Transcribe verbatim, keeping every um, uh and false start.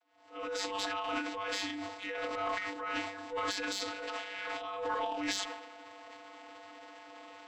Listening to and advice you get about writing your voices so that uh, we're always